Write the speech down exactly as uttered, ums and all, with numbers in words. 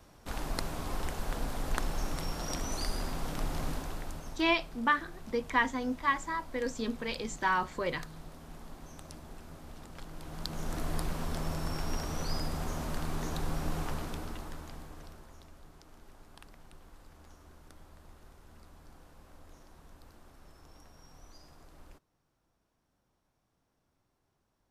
Que va de casa en casa, pero siempre está afuera.